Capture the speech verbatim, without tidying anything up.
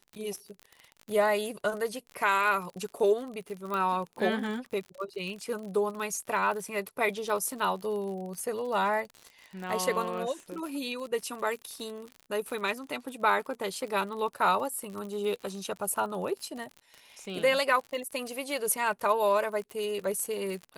Isso. E aí anda de carro, de Kombi, teve uma Kombi Uhum. que pegou a gente, andou numa estrada, assim, aí tu perde já o sinal do celular. Aí chegou num Nossa. outro rio, daí tinha um barquinho, daí foi mais um tempo de barco até chegar no local, assim, onde a gente ia passar a noite, né? E daí é Sim. legal que eles têm dividido, assim, ah, tal hora vai ter, vai ser